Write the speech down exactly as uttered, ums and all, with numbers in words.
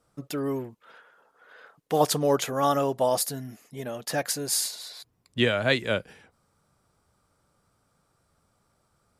through Baltimore, Toronto, Boston, you know, Texas. Yeah. Hey, uh,